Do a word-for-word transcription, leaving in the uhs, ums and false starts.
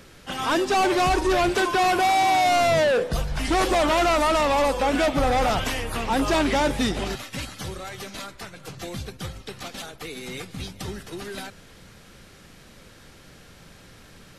அஞ்சான் கார்த்தி வந்துட்டானே. சூப்பர். வாடா வாடா வாடா தங்கப்புல வாடா. அஞ்சான் கார்த்தி கணக்கு போட்டு தொட்டு பார்க்காதே.